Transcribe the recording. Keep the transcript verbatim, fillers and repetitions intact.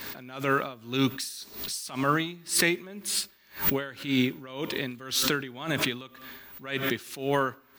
another of Luke's summary statements, where he wrote in verse thirty-one, if you look right before